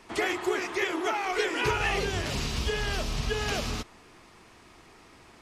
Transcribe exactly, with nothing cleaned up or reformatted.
Can't quit, get rowdy, get rowdy. Yeah, yeah.